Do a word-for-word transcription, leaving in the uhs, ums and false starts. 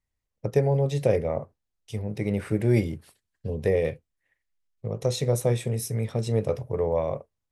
建物自体が基本的に古いので、私が最初に住み始めたところは、